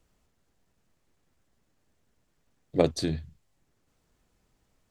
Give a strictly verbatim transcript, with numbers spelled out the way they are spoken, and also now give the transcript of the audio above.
맞지?